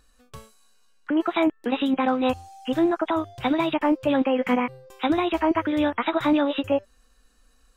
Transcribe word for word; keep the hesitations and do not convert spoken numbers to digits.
久美子さん、嬉しいんだろうね。自分のことを、侍ジャパンって呼んでいるから、侍ジャパンが来るよ、朝ごはん用意して。